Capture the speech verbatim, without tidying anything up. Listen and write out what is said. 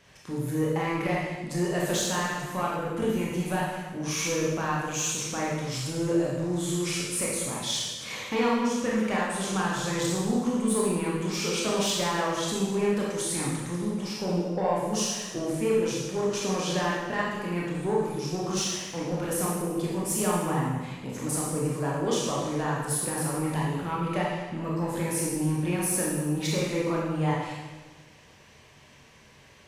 De Angra de afastar de forma preventiva os padres suspeitos de abusos sexuais. Em alguns supermercados, as margens de lucro dos alimentos estão a chegar aos cinquenta por cento. Produtos como ovos ou febras de porco estão a gerar praticamente o dobro dos lucros em comparação com o que acontecia há um ano. A informação foi divulgada hoje pela Autoridade de Segurança Alimentar e Económica numa conferência de imprensa no Ministério da Economia.